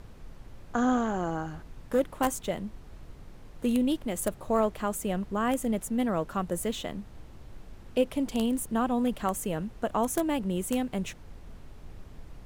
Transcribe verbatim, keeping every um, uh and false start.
Ah, good question. The uniqueness of coral calcium lies in its mineral composition. It contains not only calcium but also magnesium and tr-